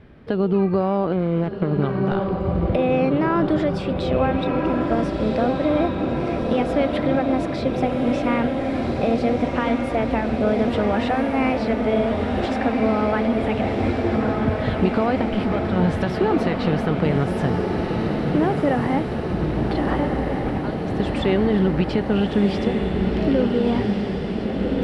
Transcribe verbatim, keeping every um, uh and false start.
Tego długo, jak to wygląda? No dużo ćwiczyłam, żeby ten głos był dobry. Ja sobie przygrywam na skrzypcach i myślałam, żeby te palce tam były dobrze ułożone, żeby wszystko było ładnie zagrane. Mikołaj taki chyba trochę stresujący, jak się występuje na scenie. No trochę, trochę. Ale jest też przyjemność, lubicie to rzeczywiście? Lubię.